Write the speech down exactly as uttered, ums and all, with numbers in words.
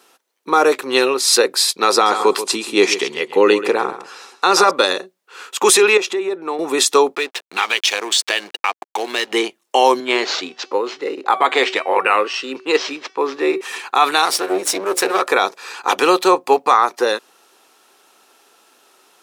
Marek měl sex na záchodcích ještě několikrát a za B zkusil ještě jednou vystoupit na večeru stand-up komedy o měsíc později a pak ještě o další měsíc později a v následujícím roce dvakrát. A bylo to po páté.